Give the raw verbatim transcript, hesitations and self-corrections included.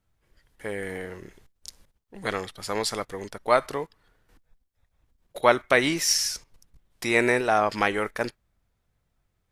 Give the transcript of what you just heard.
Eh, bueno, nos pasamos a la pregunta cuatro. ¿Cuál país tiene la mayor cantidad